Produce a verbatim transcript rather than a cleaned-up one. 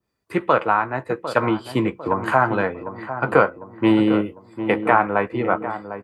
ที่เปิดร้านนะจะจะมีคลินิกอยู่ข้างๆเลยถ้าเกิดมีเหตุการณ์อะไรที่แบบ